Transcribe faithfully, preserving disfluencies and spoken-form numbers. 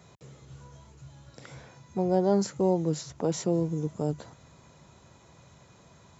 магаданская область поселок дукат